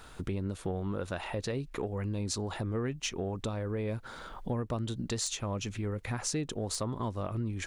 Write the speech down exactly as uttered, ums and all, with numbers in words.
be in the form of a headache or a nasal hemorrhage or diarrhea or abundant discharge of uric acid or some other unusual